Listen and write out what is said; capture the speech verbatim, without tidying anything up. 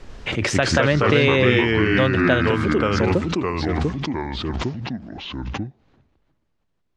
exactamente, exactamente dónde está nuestro futuro, ¿cierto? ¿cierto? ¿cierto?